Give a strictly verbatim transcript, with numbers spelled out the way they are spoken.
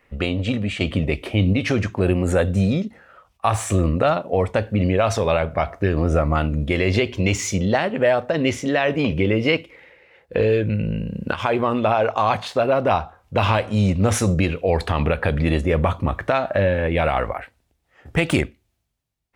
bencil bir şekilde kendi çocuklarımıza değil, aslında ortak bir miras olarak baktığımız zaman gelecek nesiller veyahut da nesiller değil, gelecek e, hayvanlar, ağaçlara da daha iyi nasıl bir ortam bırakabiliriz diye bakmakta e, yarar var. Peki,